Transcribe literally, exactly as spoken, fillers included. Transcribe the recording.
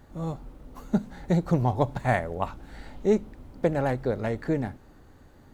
เออเอ๊ะคุณหมอก็แปลกว่ะเอ๊ะเป็นอะไรเกิดอะไรขึ้นอ่ะ